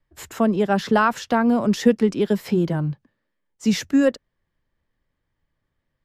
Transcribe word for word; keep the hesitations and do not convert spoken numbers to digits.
von ihrer Schlafstange und schüttelt ihre Federn. Sie spürt